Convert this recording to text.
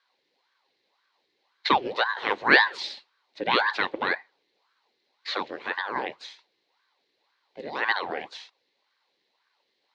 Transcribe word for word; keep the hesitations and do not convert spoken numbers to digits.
Today I have rats. Today I talk about super human rights. But human rights.